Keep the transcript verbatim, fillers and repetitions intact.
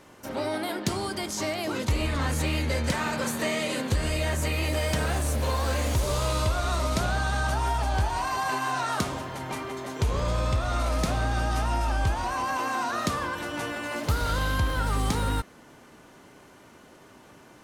Spune-mi tu de ce ultima zi de dragoste e întâia zi de război.